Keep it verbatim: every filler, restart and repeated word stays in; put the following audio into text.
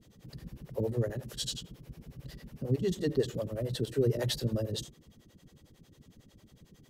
over x. And we just did this one, right? So it's really x to the minus